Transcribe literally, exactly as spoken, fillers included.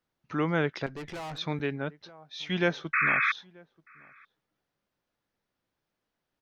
Le diplôme avec la déclaration des notes suit la soutenance.